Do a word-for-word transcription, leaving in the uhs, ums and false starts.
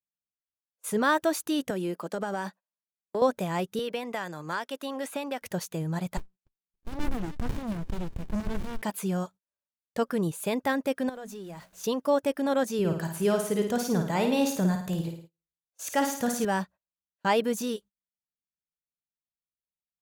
スマートシティという言葉は、大手 アイティー ベンダーのマーケティング戦略として生まれた。今では都市におけるテクノロジー活用、特に先端テクノロジーや新興テクノロジーを活用する都市の代名詞となっている。しかし都市は ファイブジー